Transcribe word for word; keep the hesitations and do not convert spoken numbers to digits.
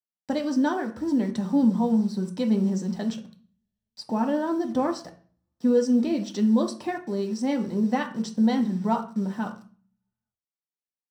But it was not our prisoner to whom Holmes was giving his attention. Squatted on the doorstep, he was engaged in most carefully examining that which the man had brought from the house.